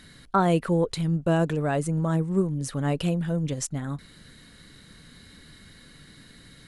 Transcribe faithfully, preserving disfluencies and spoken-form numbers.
I caught him burglarizing my rooms when I came home just now.